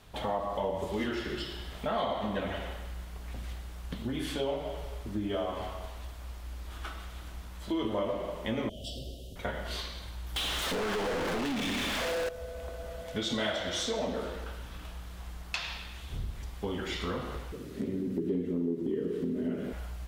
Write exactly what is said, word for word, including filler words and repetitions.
top of the bleeder screws. Now I'm going to refill the uh, fluid level in the master. Okay. We're going to bleed this master cylinder. Pull your screw. And begin to remove the air from that.